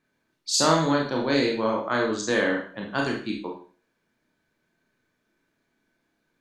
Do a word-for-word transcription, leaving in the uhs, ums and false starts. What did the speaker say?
Some went away while I was there, and other people